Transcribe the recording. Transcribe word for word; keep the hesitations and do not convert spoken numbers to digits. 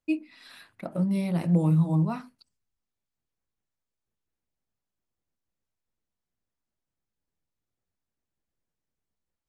Trời ơi, nghe lại bồi hồi quá.